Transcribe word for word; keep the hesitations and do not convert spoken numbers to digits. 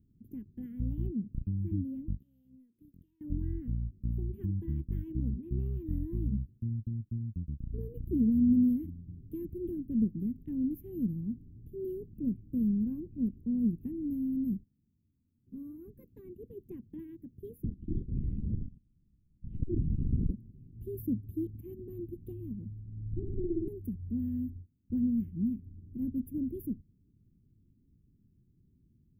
จับปลาเล่นถ้าเลี้ยงเองพี่แก้วว่าคงทำปลาตายหมดแน่ๆเลยเมื่อไม่กี่วันมาเนี้ยแก้วเพิ่งโดนปลาดุกยักษ์เอาไม่ใช่หรอที่นิ้วปวดเป่งร้องโอดโอยอยู่ตั้งนานน่ะอ๋อก็ตอนที่ไปจับปลากับพี่สุทธิไงพี่สุทธิข้างบ้านพี่แก้วเรื่องจับปลาวันหลังเนี่ยเราไปชวนพี่สุทธิ